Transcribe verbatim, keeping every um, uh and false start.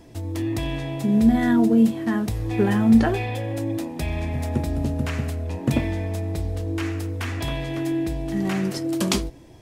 Now we have flounder. And